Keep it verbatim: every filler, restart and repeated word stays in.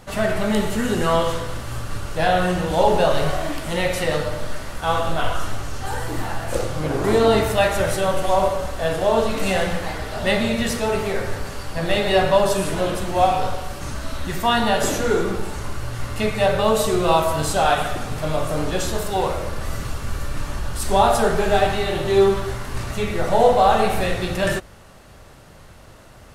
Try to come in through the nose, down into the low belly, and exhale out the mouth. We're going to really flex ourselves low, as low as you can. Maybe you just go to here, and maybe that Bosu is a little too wobbly. You find that's true, kick that Bosu off to the side and come up from just the floor. Squats are a good idea to do. Keep your whole body fit because